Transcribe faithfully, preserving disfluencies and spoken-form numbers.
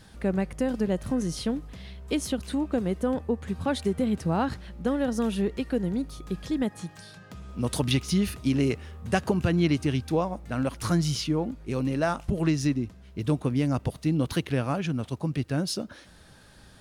comme acteurs de la transition et surtout comme étant au plus proche des territoires dans leurs enjeux économiques et climatiques. Notre objectif, il est d'accompagner les territoires dans leur transition et on est là pour les aider. Et donc on vient apporter notre éclairage, notre compétence.